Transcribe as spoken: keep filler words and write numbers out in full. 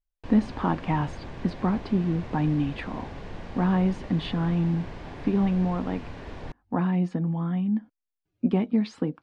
This podcast is brought to you by Natrol. Rise and shine, feeling more like rise and wine. Get your sleep